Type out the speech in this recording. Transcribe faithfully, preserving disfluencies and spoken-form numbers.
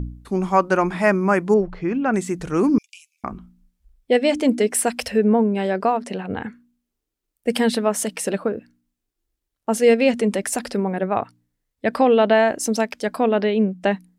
Hon hade dem hemma i bokhyllan i sitt rum innan. Jag vet inte exakt hur många jag gav till henne. Det kanske var sex eller sju. Alltså jag vet inte exakt hur många det var. Jag kollade, som sagt, jag kollade inte.